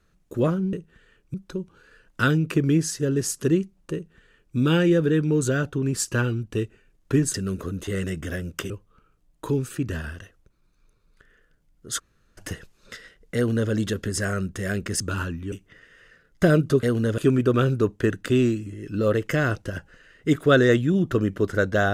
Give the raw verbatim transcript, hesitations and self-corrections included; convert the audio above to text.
quando, anche messi alle strette, mai avremmo osato un istante, per se non contiene granché, confidare. Scusate, è una valigia pesante, anche sbaglio, tanto che è una che io mi domando perché l'ho recata e quale aiuto mi potrà dare.